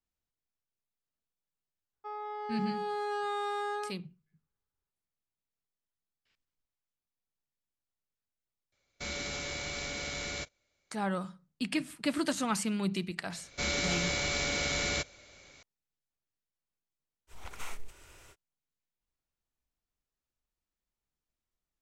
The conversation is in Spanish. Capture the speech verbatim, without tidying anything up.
Ujú. Sí. Claro. ¿Y qué, qué frutas son así muy típicas de ahí?